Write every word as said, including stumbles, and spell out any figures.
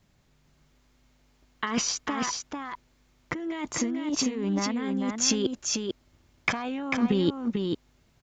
明日くがつにじゅうしちにち火曜日